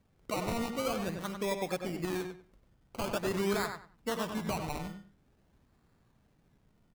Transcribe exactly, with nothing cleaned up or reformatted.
ก่อนหน้านี้ก็ยังเห็นทำตัวปกติดีพอจะไปรู้ล่ะก็คือแบบนั้น